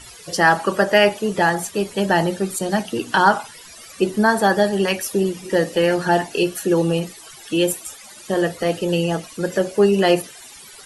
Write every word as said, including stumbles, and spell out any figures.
अच्छा, आपको पता है कि डांस के इतने बेनिफिट्स हैं ना कि आप इतना ज़्यादा रिलैक्स फील करते हो हर एक फ्लो में कि ऐसा लगता है कि नहीं अब मतलब कोई लाइफ